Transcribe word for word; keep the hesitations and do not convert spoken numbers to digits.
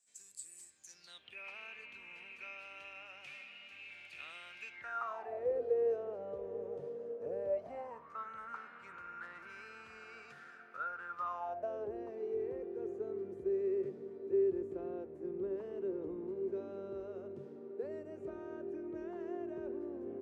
तुझे इतना प्यार दूंगा, चांद तारे ले आऊं, है ये तो मुमकिन नहीं, पर वादा है ये कसम से, तेरे साथ मैं रहूंगा।